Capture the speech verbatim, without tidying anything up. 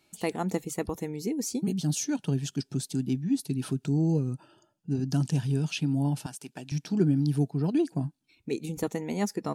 Instagram, t'as fait ça pour t'amuser aussi ? Mais bien sûr, t'aurais vu ce que je postais au début, c'était des photos euh, d'intérieur chez moi, enfin c'était pas du tout le même niveau qu'aujourd'hui, quoi. Mais d'une certaine manière, ce que tu es en